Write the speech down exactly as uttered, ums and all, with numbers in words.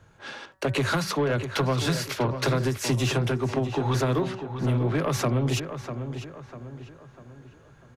Takie hasło jak towarzystwo tradycji dziesiątego Pułku Huzarów, nie mówię o samym